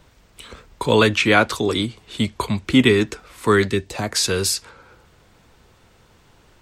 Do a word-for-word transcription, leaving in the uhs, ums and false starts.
Collegiately, he competed for the Texas